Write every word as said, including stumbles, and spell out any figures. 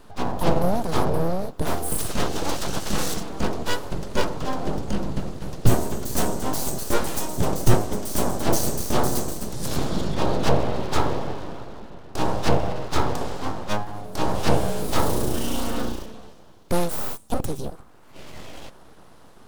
This interview